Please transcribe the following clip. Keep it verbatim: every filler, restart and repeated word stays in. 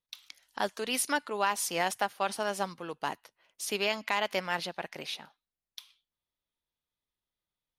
El turisme a Croàcia està força desenvolupat, si bé encara té marge per créixer.